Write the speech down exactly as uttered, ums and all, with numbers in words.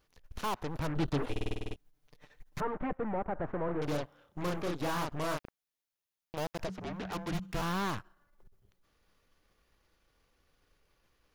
ถ้าผมทำด้วยตัวเองทำแค่เป็นหมอผ่าตัดสมองอย่างเดียวมันก็ยากมากหมอผ่าตัดสมองในอเมริกา